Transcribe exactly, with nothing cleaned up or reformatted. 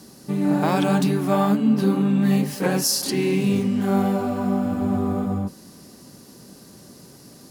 Ad adiuvandum me festina.